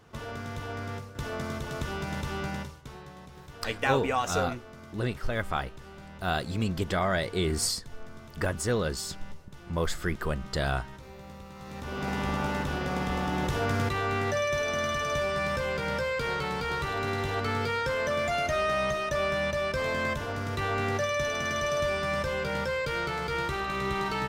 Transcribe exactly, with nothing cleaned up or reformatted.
Like, that would oh, be awesome. Uh, let me clarify. Uh, you mean Ghidorah is Godzilla's most frequent... Uh...